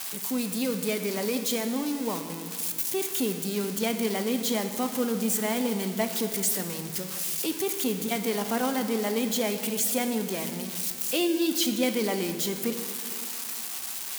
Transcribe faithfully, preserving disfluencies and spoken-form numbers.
per cui Dio diede la legge a noi uomini. Perché Dio diede la legge al popolo di Israele nel Vecchio Testamento? E perché diede la parola della legge ai cristiani odierni? Egli ci diede la legge per...